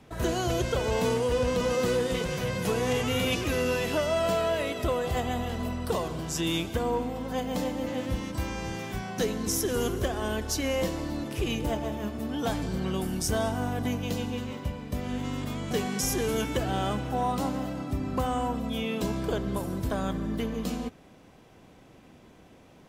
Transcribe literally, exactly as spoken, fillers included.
Tư tội về đi cười hỡi thôi em, còn gì đâu em. Tình xưa đã chết khi em lạnh lùng ra đi. Tình xưa đã hóa bao nhiêu cơn mộng tan đi.